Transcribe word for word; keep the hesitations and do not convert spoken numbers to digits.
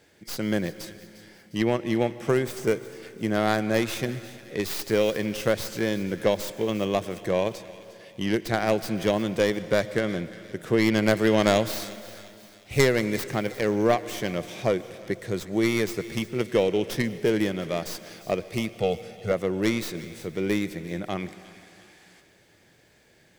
It's a minute. You want you want proof that, you know, our nation is still interested in the gospel and the love of God. You looked at Elton John and David Beckham and the Queen and everyone else, hearing this kind of eruption of hope because we as the people of God, all two billion of us, are the people who have a reason for believing in un-